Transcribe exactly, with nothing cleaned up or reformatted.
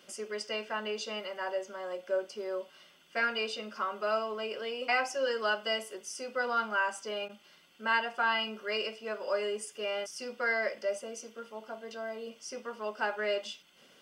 Superstay foundation, and that is my like go-to foundation combo lately. I absolutely love this. It's super long lasting, mattifying, great if you have oily skin. Super, did I say super full coverage already? Super full coverage.